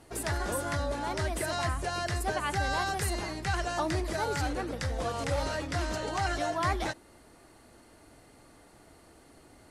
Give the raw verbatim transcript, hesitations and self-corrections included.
ثمانية سبعة سبعة ثلاثة سبعة أو من خارج المملكة ودول الخليج. جوال